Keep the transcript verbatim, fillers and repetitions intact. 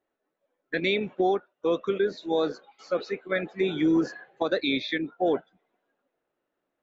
The name Port Hercules was subsequently used for the Asian port.